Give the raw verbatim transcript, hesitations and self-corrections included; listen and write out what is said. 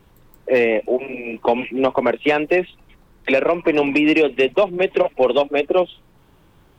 eh, un, com, unos comerciantes que le rompen un vidrio de dos metros por dos metros